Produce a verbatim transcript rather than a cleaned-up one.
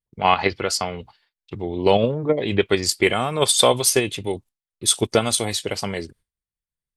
uma respiração, tipo, longa e depois expirando, ou só você, tipo, escutando a sua respiração mesmo?